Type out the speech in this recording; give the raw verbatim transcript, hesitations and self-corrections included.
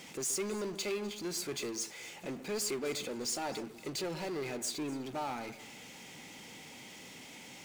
The signalman changed the switches, and Percy waited on the siding until Henry had steamed by.